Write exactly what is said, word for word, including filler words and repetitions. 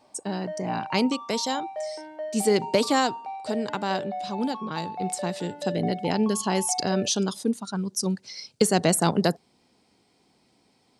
äh, der Einwegbecher. Diese Becher können aber ein paar hundert Mal im Zweifel verwendet werden. Das heißt, ähm, schon nach fünffacher Nutzung ist er besser. Und das